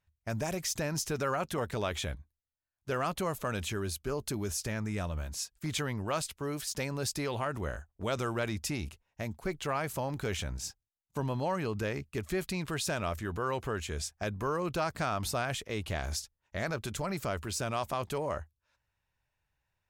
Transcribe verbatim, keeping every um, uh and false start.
And that extends to their outdoor collection. Their outdoor furniture is built to withstand the elements, featuring rust-proof stainless steel hardware, weather-ready teak, and quick-dry foam cushions. For Memorial Day, get fifteen percent off your Burrow purchase at burrow.com slash ACAST and up to twenty-five percent off outdoor.